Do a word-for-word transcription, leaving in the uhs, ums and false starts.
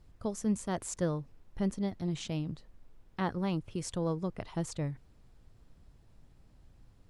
Coulson sat still, penitent and ashamed. At length he stole a look at Hester.